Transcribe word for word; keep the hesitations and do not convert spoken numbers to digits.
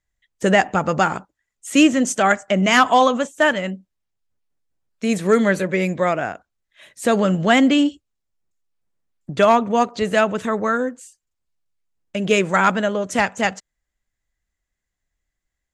to that blah, blah, blah. Season starts, and now all of a sudden, these rumors are being brought up. So when Wendy dog walked Giselle with her words and gave Robin a little tap, tap,